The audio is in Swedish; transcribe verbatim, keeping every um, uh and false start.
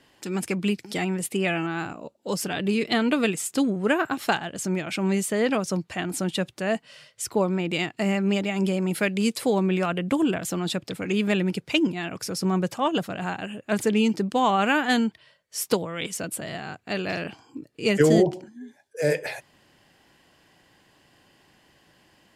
man ska blidka investerarna och, och sådär. Det är ju ändå väldigt stora affärer som görs. Om vi säger då som Penn som köpte Score Media, eh, Media and Gaming för, det är ju två miljarder dollar som de köpte för. Det är ju väldigt mycket pengar också som man betalar för det här. Alltså det är ju inte bara en story så att säga. Eller er jo, tid... Eh...